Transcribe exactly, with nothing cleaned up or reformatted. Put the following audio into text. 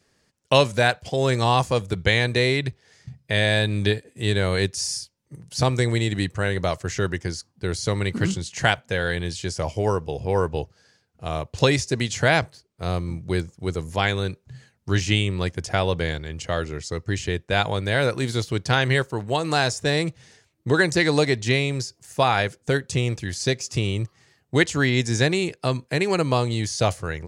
of that pulling off of the Band-Aid. And, you know, it's something we need to be praying about for sure, because there's so many Christians mm-hmm. trapped there, and it's just a horrible, horrible uh, place to be trapped um, with, with a violent regime like the Taliban in charge there. So appreciate that one there. That leaves us with time here for one last thing. We're going to take a look at James five, thirteen through sixteen, which reads, is any um, anyone among you suffering?